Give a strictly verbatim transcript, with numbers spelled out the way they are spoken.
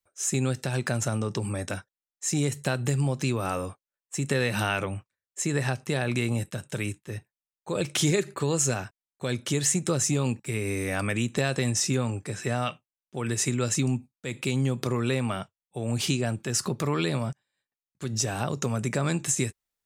si no estás alcanzando tus metas, si estás desmotivado, si te dejaron, si dejaste a alguien y estás triste, cualquier cosa, cualquier situación que amerite atención, que sea, por decirlo así, un pequeño problema o un gigantesco problema, pues ya automáticamente si